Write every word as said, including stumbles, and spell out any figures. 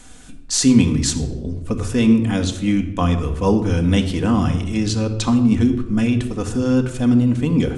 Seemingly small, for the thing, as viewed by the vulgar naked eye, is a tiny hoop made for the third feminine finger.